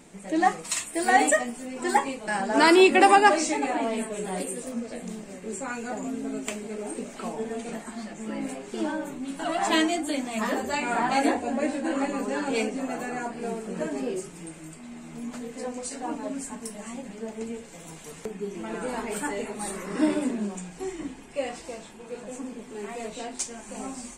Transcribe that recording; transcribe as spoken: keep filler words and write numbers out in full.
तुला तुला तुला नानी इकडे बघा. छानच आहे.